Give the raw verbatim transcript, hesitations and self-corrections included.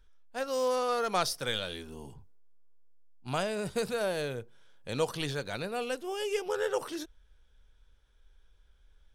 Εδώ ρε μας τρέλα λίγο. Μα ενόχλησε κανένα, λέει του, έγε μου ενόχλησε.